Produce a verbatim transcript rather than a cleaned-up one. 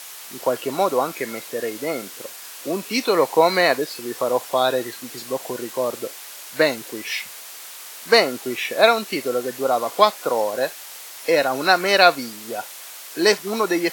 in qualche modo anche metterei dentro. Un titolo come, adesso vi farò fare, ti, ti sblocco un ricordo, Vanquish. Vanquish era un titolo che durava quattro ore, era una meraviglia. Le, uno degli